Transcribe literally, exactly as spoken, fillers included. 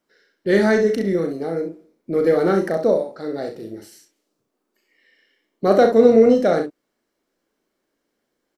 礼拝できるようになるのではないかと考えています。またこのモニターに